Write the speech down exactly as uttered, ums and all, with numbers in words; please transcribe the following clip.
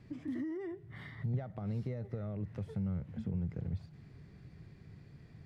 Japanin kielto on ollut tossa noin suunnitelmissa.